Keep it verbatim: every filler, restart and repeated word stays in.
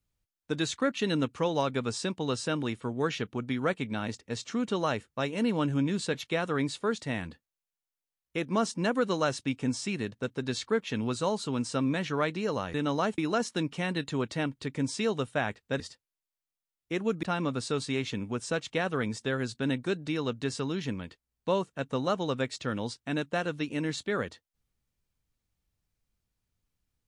The description in the prologue of a simple assembly for worship would be recognized as true to life by anyone who knew such gatherings firsthand. It must nevertheless be conceded that the description was also in some measure idealized in a life be less than candid to attempt to conceal the fact that it would be time of association with such gatherings there has been a good deal of disillusionment, both at the level of externals and at that of the inner spirit.